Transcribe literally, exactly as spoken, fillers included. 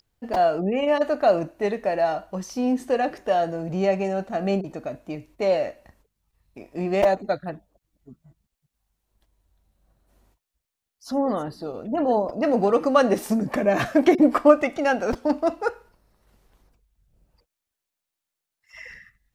なんかウェアとか売ってるから推しインストラクターの売り上げのためにとかって言ってウェアとか買っそうなんですよ。でも、でもご、ろくまんで済むから健康的なんだと思う。